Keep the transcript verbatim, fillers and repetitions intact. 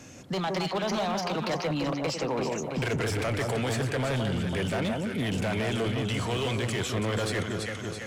de matrículas nuevas, que es lo que ha tenido este gobierno. Representante, ¿cómo es el tema del, del DANE? El DANE lo dijo donde que eso no era cierto.